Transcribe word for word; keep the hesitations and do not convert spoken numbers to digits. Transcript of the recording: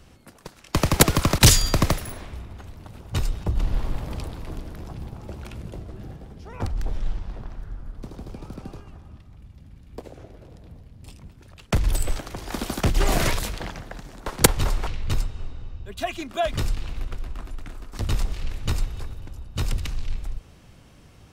They're taking bait!